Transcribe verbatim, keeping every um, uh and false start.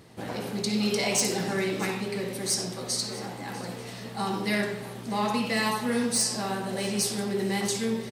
If we do need to exit in a hurry, it might be good for some folks to go out that way. Um, there are lobby bathrooms, uh, the ladies' room and the men's room.